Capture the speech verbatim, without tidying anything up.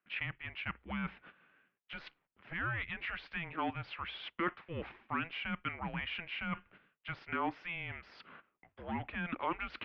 championship with. Just very interesting how this respectful friendship and relationship just now seems broken. I'm just